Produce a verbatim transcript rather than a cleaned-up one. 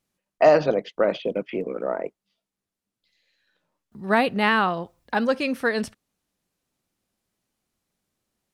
as an expression of human rights. Right now, I'm looking for inspiration.